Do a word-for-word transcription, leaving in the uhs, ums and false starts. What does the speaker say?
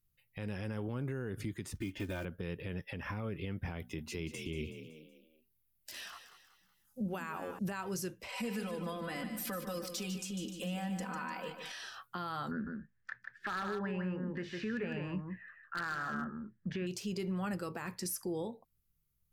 And and I wonder if you could speak to that a bit and, and how it impacted J T. Wow, that was a pivotal moment for both J T and I. Um, following the shooting, um, J T didn't want to go back to school.